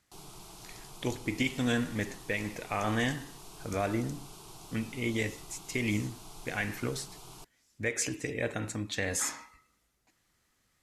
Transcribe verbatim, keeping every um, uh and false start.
Durch Begegnungen mit Bengt Arne Wallin und Eje Thelin beeinflusst, wechselte er dann zum Jazz.